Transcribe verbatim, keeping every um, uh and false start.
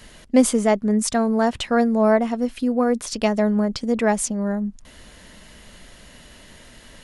Missus Edmonstone left her and Laura to have a few words together and went to the dressing room.